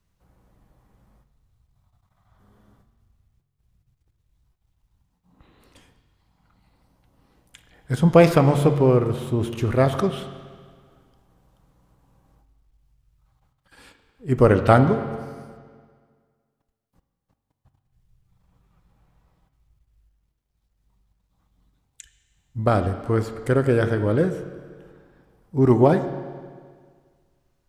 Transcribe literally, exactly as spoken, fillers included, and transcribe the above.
Es un país famoso por sus churrascos y por el tango. Vale, pues creo que ya sé cuál es. Uruguay.